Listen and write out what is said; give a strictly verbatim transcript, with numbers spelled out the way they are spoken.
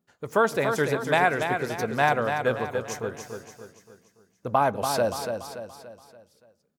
The first the answer first is it matters, matters because it's a matter of biblical truth. The Bible says.